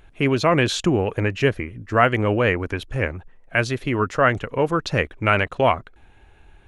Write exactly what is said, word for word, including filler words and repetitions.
He was on his stool in a jiffy, driving away with his pen, as if he were trying to overtake nine o'clock.